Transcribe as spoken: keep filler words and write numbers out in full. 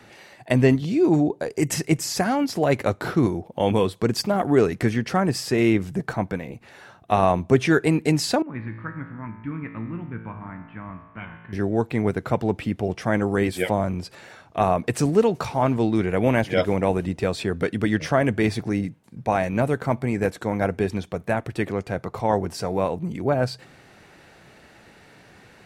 And then you, it's it sounds like a coup almost, but it's not really, because you're trying to save the company. Um, but you're in, in some ways, correct me if I'm wrong, doing it a little bit behind John's back, because you're working with a couple of people trying to raise yep. funds. Um, it's a little convoluted. I won't ask you yep. to go into all the details here, but but you're trying to basically buy another company that's going out of business, but that particular type of car would sell well in the U S